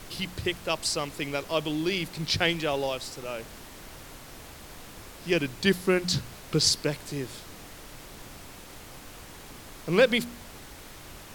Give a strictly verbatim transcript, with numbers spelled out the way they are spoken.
he picked up something that I believe can change our lives today. He had a different perspective. And let me